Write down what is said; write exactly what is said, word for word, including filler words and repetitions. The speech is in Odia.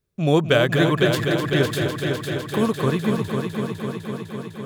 ମୋ ବ୍ୟାଗ୍‌ରେ ଗୋଟେ ଝିଟିପିଟି ଅଛି, କ'ଣ କରିବି?